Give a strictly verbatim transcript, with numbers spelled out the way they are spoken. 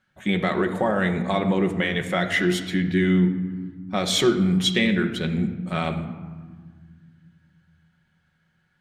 talking about requiring automotive manufacturers to do uh, certain standards and um,